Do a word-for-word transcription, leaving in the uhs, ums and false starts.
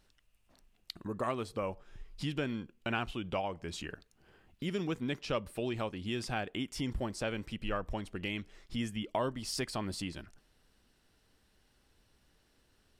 Regardless, though, he's been an absolute dog this year. Even with Nick Chubb fully healthy, he has had eighteen point seven P P R points per game. He is the R B six on the season.